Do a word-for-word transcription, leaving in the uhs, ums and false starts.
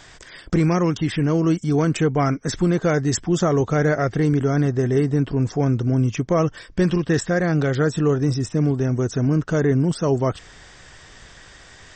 Primarul Chișinăului, Ion Ceban, spune că a dispus alocarea a trei milioane de lei dintr-un fond municipal pentru testarea angajaților din sistemul de învățământ care nu s-au vaccinat.